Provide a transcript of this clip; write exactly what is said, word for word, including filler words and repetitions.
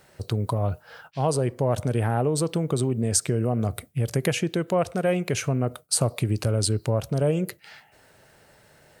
A hazai partneri hálózatunk az úgy néz ki, hogy vannak értékesítő partnereink, és vannak szakkivitelező partnereink.